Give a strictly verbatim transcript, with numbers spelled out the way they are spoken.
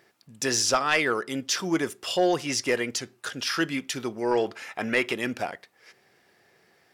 desire, intuitive pull he's getting to contribute to the world and make an impact.